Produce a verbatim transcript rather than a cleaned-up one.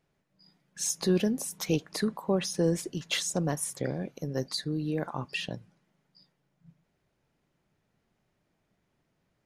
Students take two courses each semester in the two-year option.